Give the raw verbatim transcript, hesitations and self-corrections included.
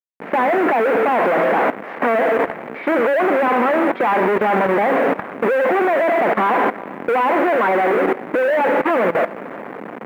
सायंकाळी पाच वाजता स्थळ श्री गोड ब्राह्मण चार दिवसा मंडळ, गोकुळनगर पठार, वारजे मायवाडी, पुणे अठ्ठावन्न.